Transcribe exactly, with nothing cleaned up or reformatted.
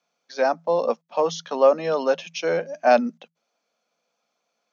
Example of post-colonial literature and